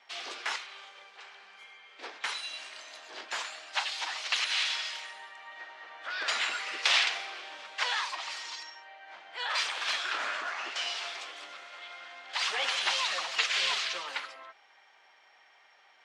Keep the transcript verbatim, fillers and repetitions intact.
Red team's turret has been destroyed.